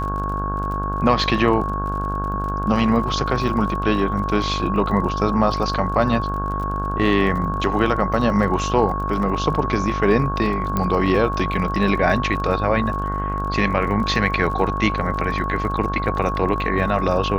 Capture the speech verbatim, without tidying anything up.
No, es que yo... No, a mí no me gusta casi el multiplayer, entonces lo que me gusta es más las campañas. Eh, yo jugué la campaña, me gustó, pues me gustó porque es diferente, mundo abierto y que uno tiene el gancho y toda esa vaina. Sin embargo, se me quedó cortica, me pareció que fue cortica para todo lo que habían hablado sobre